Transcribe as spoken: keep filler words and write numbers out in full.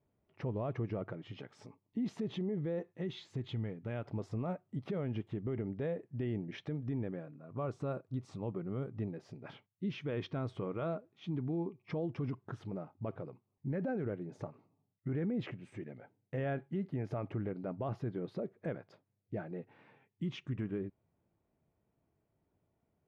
Çoluğa çocuğa karışacaksın. İş seçimi ve eş seçimi dayatmasına iki önceki bölümde değinmiştim. Dinlemeyenler varsa gitsin o bölümü dinlesinler. İş ve eşten sonra şimdi bu çol çocuk kısmına bakalım. Neden ürer insan? Üreme içgüdüsüyle mi? Eğer ilk insan türlerinden bahsediyorsak evet. Yani içgüdüleri